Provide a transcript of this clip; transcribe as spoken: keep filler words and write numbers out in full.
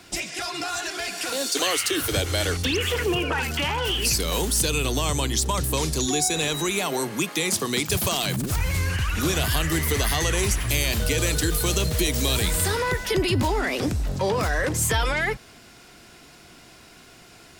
And tomorrow's too, for that matter. You just made my day. So, set an alarm on your smartphone to listen every hour, weekdays from eight to five. Win a hundred for the holidays and get entered for the big money. Summer can be boring, or summer